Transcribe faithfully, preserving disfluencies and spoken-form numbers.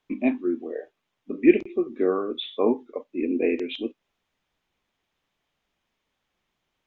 From everywhere, the beautiful girl spoke of the invaders with